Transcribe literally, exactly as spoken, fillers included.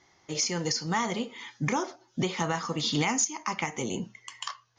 A traición de su madre, Robb deja bajo vigilancia a Catelyn.